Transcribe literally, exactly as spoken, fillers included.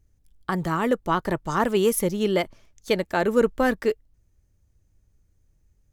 அந்த ஆளு பாக்குற பார்வையே சரியில்ல, எனக்கு அருவருப்பா இருக்கு.